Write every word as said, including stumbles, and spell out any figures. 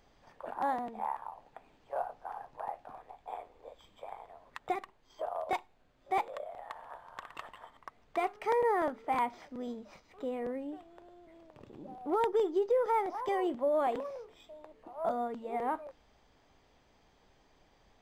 Um, now, you're gonna work on the end of this channel. That, so, that, that, yeah. That's kind of vastly scary. Well, you do have a scary voice. Oh, uh, yeah.